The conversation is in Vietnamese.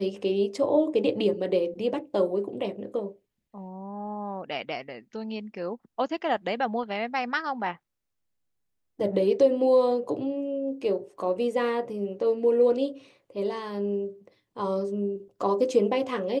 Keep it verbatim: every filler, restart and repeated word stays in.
cái cái chỗ cái địa điểm mà để đi bắt tàu ấy cũng đẹp nữa cơ. Ồ, để để để tôi nghiên cứu. Ô thế cái đợt đấy bà mua vé máy bay mắc không bà? Đợt đấy tôi mua cũng kiểu có visa thì tôi mua luôn ý. Thế là ờ, có cái chuyến bay thẳng ấy.